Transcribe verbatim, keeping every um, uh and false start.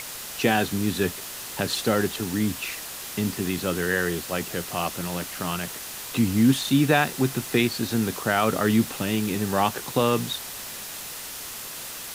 jazz music has started to reach into these other areas like hip-hop and electronic. Do you see that with the faces in the crowd? Are you playing in rock clubs?